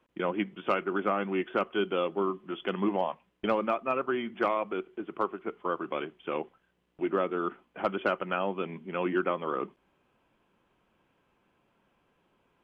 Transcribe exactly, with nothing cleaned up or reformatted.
you know, he decided to resign. We accepted. Uh, we're just going to move on. You know, not not every job is, is a perfect fit for everybody. So we'd rather have this happen now than, you know, a year down the road.